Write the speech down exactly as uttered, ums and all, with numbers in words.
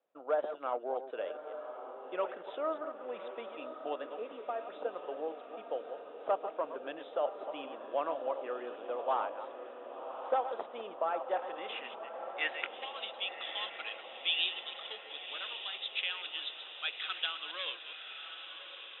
rest in our world today. You know, conservatively speaking, more than eighty-five percent of the world's people suffer from diminished self-esteem in one or more areas of their lives. Self-esteem, by definition, is a quality of being confident, being able to cope with whatever life's challenges might come down the road.